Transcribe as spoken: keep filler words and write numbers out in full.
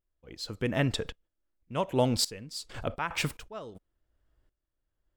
boys have been entered. Not long since, a batch of twelve